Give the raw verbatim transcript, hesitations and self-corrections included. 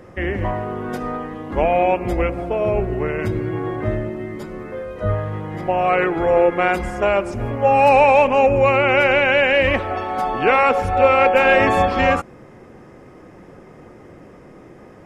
Gone with the wind, my romance has flown away. Yesterday's kiss